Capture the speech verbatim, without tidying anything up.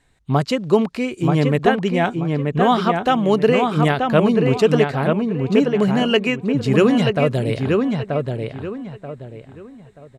ᱢᱟᱪᱮᱫ ᱜᱚᱢᱠᱮ, ᱤᱧᱮ ᱢᱮᱛᱟᱫᱤᱧᱟᱹ ᱱᱚᱶᱟ ᱦᱟᱯᱛᱟ ᱢᱩᱫᱽᱨᱮ ᱤᱧᱟᱹᱜ ᱠᱟᱹᱢᱤᱧ ᱢᱩᱪᱟᱹᱫ ᱞᱮᱠᱷᱟᱱ ᱢᱤᱫ ᱢᱟᱹᱦᱱᱟᱹ ᱞᱟᱹᱜᱤᱫ ᱡᱤᱨᱟᱹᱣᱤᱧ ᱦᱟᱛᱟᱣ ᱫᱟᱲᱮᱭᱟᱜᱼᱟ ᱾